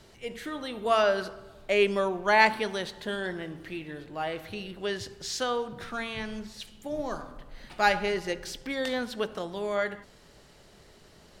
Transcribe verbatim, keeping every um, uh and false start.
It truly was a miraculous turn in Peter's life. He was so transformed by his experience with the Lord.